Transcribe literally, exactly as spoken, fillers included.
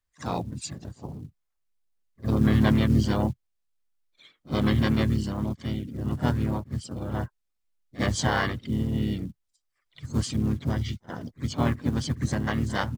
calma, de certa forma. Pelo menos na minha visão, pelo menos na minha visão, não tem, eu nunca vi uma pessoa nessa área que, que fosse muito agitada. Principalmente porque você precisa analisar.